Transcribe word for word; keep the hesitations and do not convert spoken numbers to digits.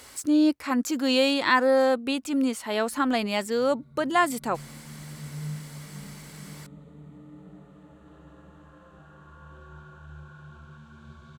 क'चनि खान्थि गैयै आरो बे टीमनि सायाव सामलायनाया जोबोद लाजिथाव!